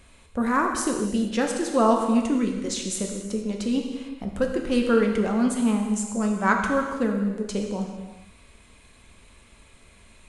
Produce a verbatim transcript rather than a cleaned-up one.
"Perhaps it would be just as well for you to read this," she said with dignity, and put the paper into Ellen's hands, going back to her clearing of the table.